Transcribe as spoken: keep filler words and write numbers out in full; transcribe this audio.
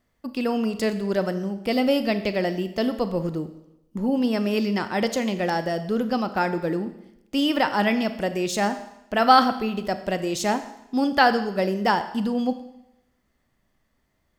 Kilometre ದೂರವನ್ನು ಕೆಲವೇ ಗಂಟೆಗಳಲ್ಲಿ ತಲುಪಬಹುದು. ಭೂಮಿಯ ಮೇಲಿನ ಅಡಚಣೆಗಳಾದ ದುರ್ಗಮ ಕಾಡುಗಳು, ತೀವ್ರ ಅರಣ್ಯ ಪ್ರದೇಶ, ಪ್ರವಾಹ ಪೀಡಿತ ಪ್ರದೇಶ ಮುಂತಾದವುಗಳಿಂದ ಇದು ಮುಕ್ತ